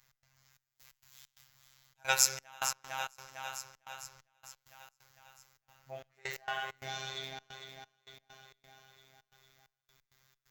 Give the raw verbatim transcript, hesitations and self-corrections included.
반갑습니다.